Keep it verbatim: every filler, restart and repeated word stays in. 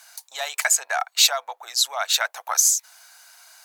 ya yi ƙasa da sha bakwai zuwa sha takwas.